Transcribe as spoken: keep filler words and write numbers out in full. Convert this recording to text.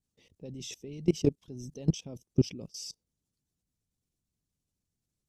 Da die schwedische Präsidentschaft beschloss.